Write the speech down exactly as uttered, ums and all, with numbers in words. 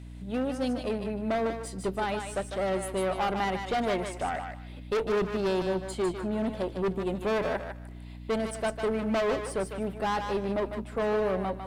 using a remote device such as their automatic generator start, it would be able to communicate with the inverter. Then it's got the remote, so if you've got a remote control or remote